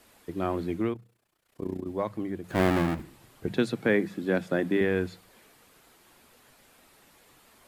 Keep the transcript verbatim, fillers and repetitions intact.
technology group. We, we welcome you to come and participate, suggest ideas,